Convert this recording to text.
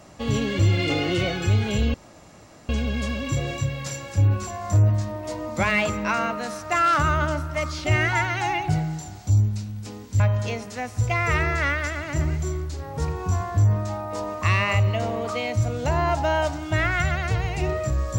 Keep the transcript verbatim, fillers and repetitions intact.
Bright are the stars that shine, dark is the sky. I know this love of mine